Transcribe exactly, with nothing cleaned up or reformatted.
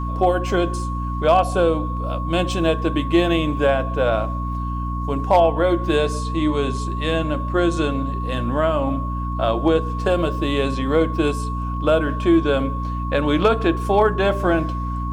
portraits. We also uh, mentioned at the beginning that uh, when Paul wrote this, he was in a prison in Rome uh, with Timothy as he wrote this letter to them. And we looked at four different